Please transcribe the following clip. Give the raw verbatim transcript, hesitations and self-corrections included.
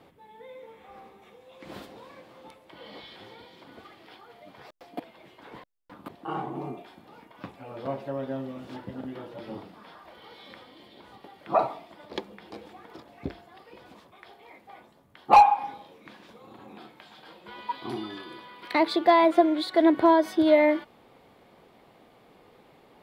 Rasta baja que no mira solo. Actually, guys, I'm just gonna pause here.